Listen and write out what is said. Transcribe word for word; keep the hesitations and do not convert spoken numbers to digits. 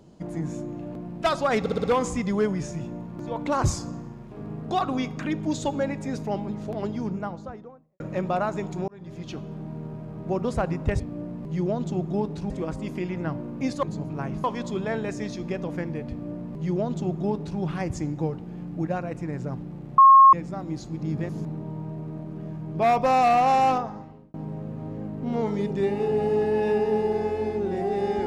things. That's why he don't see the way we see. It's your class. God will cripple so many things from, from you now, so you don't embarrass him tomorrow in the future. But those are the tests you want to go through. You are still failing now. Instead of life, of you to learn lessons, you get offended. You want to go through heights in God without writing exam. The exam is with the event. Baba, Mommy,